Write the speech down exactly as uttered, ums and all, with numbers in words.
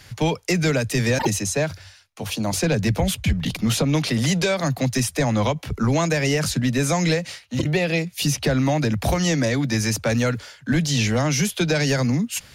et de la T V A nécessaires pour financer la dépense publique. Nous sommes donc les leaders incontestés en Europe, loin derrière celui des Anglais, libérés fiscalement dès le premier mai, ou des Espagnols le dix juin. Juste derrière nous,